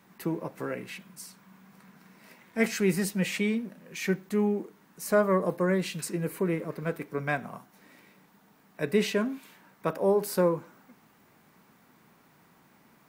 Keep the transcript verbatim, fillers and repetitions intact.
two operations. Actually, this machine should do several operations in a fully automatical manner. Addition, but also